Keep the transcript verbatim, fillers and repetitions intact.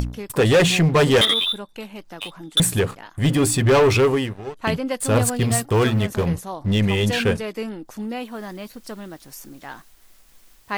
В настоящем бояре мыслях видел себя уже воеводой, царским стольником, не меньше.